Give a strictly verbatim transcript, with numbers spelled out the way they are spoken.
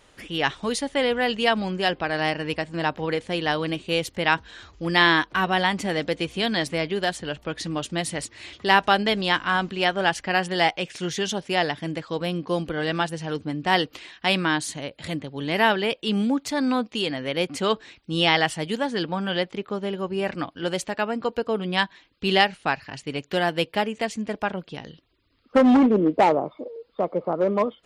Hoy se celebra el Día Mundial para la Erradicación de la Pobreza y la O N G espera una avalancha de peticiones de ayudas en los próximos meses. La pandemia ha ampliado las caras de la exclusión social, la gente joven con problemas de salud mental. Hay más eh, gente vulnerable y mucha no tiene derecho ni a las ayudas del bono eléctrico del Gobierno. Lo destacaba en COPE Coruña Pilar Farjas, directora de Cáritas Interparroquial. Son muy limitadas, o sea que sabemos